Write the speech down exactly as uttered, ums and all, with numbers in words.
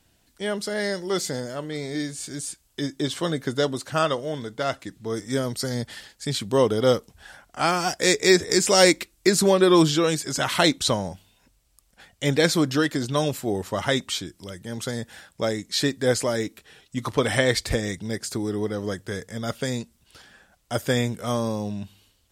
You know what I'm saying? Listen, I mean, it's it's it's funny because that was kind of on the docket, but you know what I'm saying? Since you brought that up, uh, it, it, it's like, it's one of those joints, it's a hype song. And that's what Drake is known for, for hype shit. Like, you know what I'm saying? Like, shit that's like, you could put a hashtag next to it or whatever like that. And I think, I think, um,